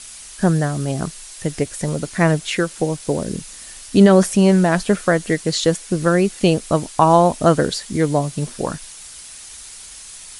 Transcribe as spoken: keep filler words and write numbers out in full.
"Come now, ma'am," said Dixon with a kind of cheerful authority. "You know, seeing Master Frederick is just the very thing of all others you're longing for."